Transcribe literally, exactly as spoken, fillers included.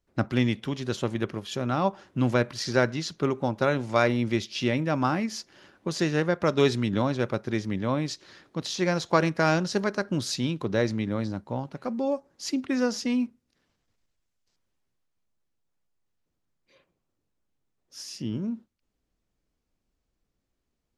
na plenitude da sua vida profissional, não vai precisar disso, pelo contrário, vai investir ainda mais, ou seja, aí vai para dois milhões, vai para três milhões, quando você chegar nos quarenta anos, você vai estar com cinco, dez milhões na conta, acabou, simples assim. Sim,